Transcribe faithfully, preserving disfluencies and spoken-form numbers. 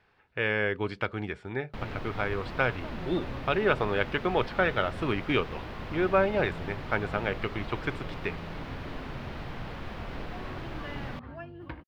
えーご自宅にですね、まあ宅配をしたり、おう。あるいはその薬局も近いからすぐ行くよという場合にはですね、患者さんが薬局に直接来て、